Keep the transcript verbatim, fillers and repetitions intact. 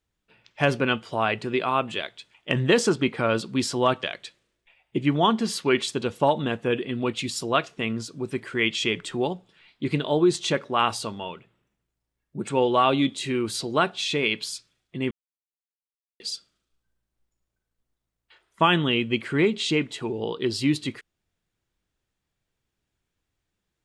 has been applied to the object, and this is because we selectect. If you want to switch the default method in which you select things with the Create Shape tool, you can always check lasso mode, which will allow you to select shapes in a variety. Finally, the Create Shape tool is used to